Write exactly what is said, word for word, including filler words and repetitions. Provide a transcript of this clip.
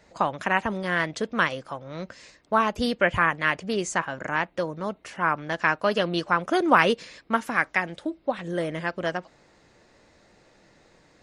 ของคณะทำงานชุดใหม่ของว่าที่ประธานาธิบดีสหรัฐโดนัลด์ทรัมป์นะคะก็ยังมีความเคลื่อนไหวมาฝากกันทุกวันเลยนะคะคุณรัตพ